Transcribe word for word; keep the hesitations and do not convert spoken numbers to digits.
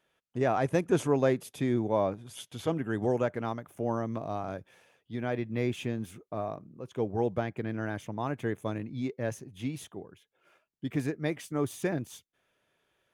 Yeah, I think this relates to, uh, s to some degree, World Economic Forum, uh, United Nations, um, let's go World Bank and International Monetary Fund and E S G scores, because it makes no sense